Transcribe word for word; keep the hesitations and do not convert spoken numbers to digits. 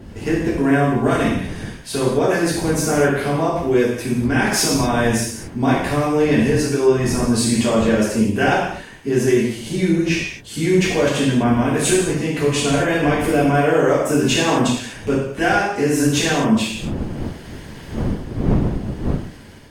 hit the ground running. So what has Quinn Snyder come up with to maximize Mike Conley and his abilities on this Utah Jazz team? That is a huge, huge question in my mind. I certainly think Coach Snyder and Mike, for that matter, are up to the challenge, but that is a challenge.